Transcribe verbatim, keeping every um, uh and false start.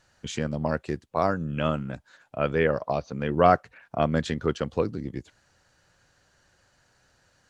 machine on the market, bar none. Uh, they are awesome. They rock. Uh, mention Coach Unplugged. They'll give you three.